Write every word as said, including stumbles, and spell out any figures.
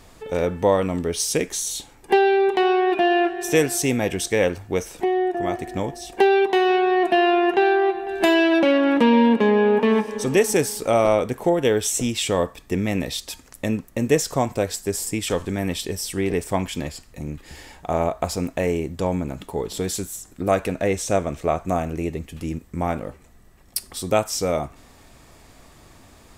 uh, bar number six. Still C major scale with chromatic notes. So this is, uh, the chord there is C sharp diminished. In, in this context, this C sharp diminished is really functioning uh, as an A dominant chord. So it's, it's like an A seven flat nine leading to D minor. So that's uh,